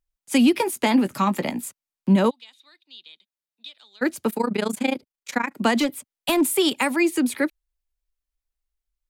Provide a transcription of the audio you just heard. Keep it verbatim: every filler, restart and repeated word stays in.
so you can spend with confidence. No guesswork needed. Get alerts before bills hit, track budgets, and see every subscription